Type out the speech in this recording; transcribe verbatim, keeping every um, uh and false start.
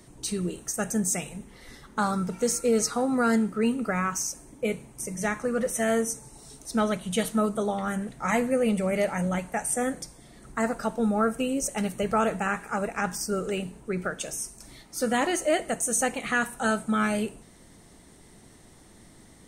two weeks. That's insane. Um, but this is Home Run Green Grass. It's exactly what it says. It smells like you just mowed the lawn. I really enjoyed it. I like that scent. I have a couple more of these, and if they brought it back, I would absolutely repurchase. So that is it. That's the second half of my